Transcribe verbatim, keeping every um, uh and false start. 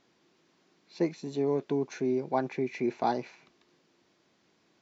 six zero two three one three three five